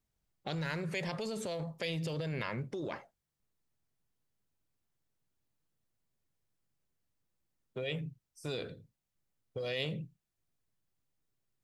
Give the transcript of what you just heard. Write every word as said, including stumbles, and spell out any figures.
而南非它不是说非洲的南部啊。对，是，对，